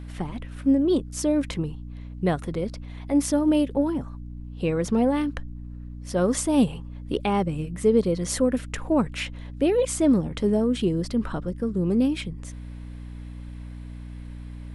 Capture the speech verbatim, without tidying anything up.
fat from the meat served to me, melted it, and so made oil. Here is my lamp." So saying, the abbé exhibited a sort of torch very similar to those used in public illuminations.